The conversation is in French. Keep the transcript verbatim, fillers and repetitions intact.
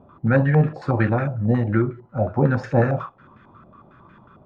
Manuel Zorrilla naît le à Buenos Aires.